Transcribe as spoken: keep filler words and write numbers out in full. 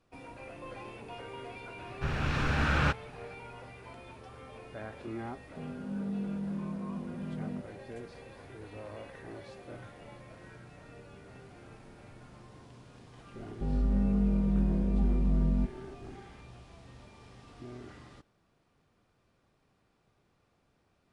Backing up, jump like this, there's all kind of stuff. Jumps, jump like that. Yeah.